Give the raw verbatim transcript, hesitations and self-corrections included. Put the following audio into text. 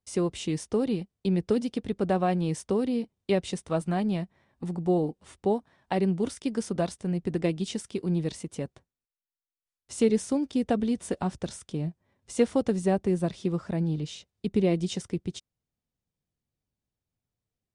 всеобщей истории и методики преподавания истории и обществознания в ГБОУ, ФПО, Оренбургский государственный педагогический университет. Все рисунки и таблицы авторские, все фото взяты из архива хранилищ и периодической печати.